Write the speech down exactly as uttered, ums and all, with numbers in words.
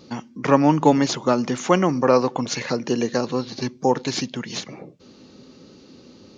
Ramón Gómez Ugalde fue nombrado concejal delegado de Deportes y Turismo.